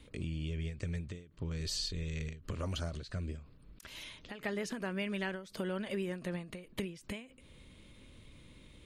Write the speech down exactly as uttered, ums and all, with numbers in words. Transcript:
y evidentemente pues, eh, pues vamos a darles cambio. La alcaldesa también, Milagros Tolón, evidentemente triste.